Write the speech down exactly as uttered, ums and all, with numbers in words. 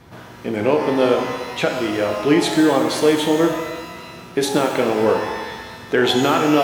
and then open the, the uh, bleed screw on the slave cylinder, it's not going to work. There's not enough